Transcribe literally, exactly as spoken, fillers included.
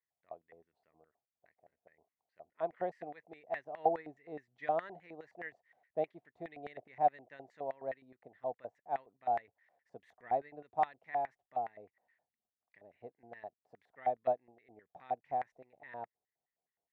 dog days of summer, that kind of thing. So I'm Chris, and with me, as always, is John. Hey, listeners, thank you for tuning in. If you haven't done so already, you can help us out by subscribing to the podcast, by kind of hitting that subscribe button in your podcasting app.